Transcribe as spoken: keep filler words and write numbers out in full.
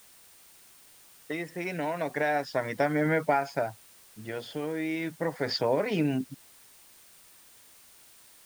Sí, sí, no, no creas, a mí también me pasa. Yo soy profesor y